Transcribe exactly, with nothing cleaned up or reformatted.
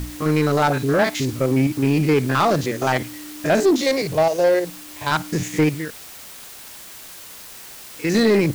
going in a lot of directions, but we, we need to acknowledge it. Like, doesn't Jimmy Butler have to figure... Isn't it